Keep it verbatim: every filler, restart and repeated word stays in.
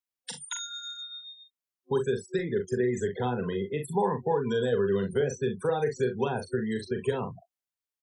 With the state of today's economy, it's more important than ever to invest in products that last for years to come.